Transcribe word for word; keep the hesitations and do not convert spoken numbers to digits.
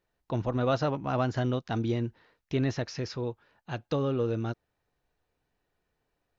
Conforme vas av- avanzando, también tienes acceso a todo lo demás